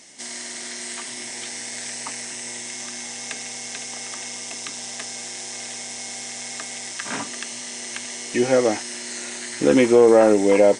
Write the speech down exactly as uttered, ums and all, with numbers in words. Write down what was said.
You have a, let me go right way up